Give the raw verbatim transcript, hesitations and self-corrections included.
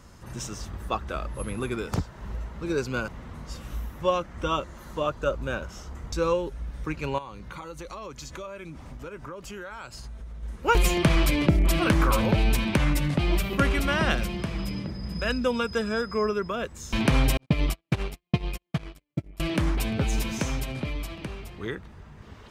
This is fucked up. I mean, look at this. Look at this mess. It's fucked up, fucked up mess. So freaking long. Carla's like, oh, just go ahead and let it grow to your ass. What? I'm not a girl. I'm freaking mad. Men don't let their hair grow to their butts. That's just weird.